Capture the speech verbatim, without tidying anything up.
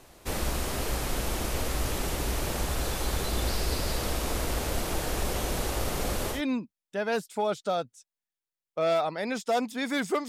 In der Westvorstadt. Äh, am Ende stand wie viel? fünf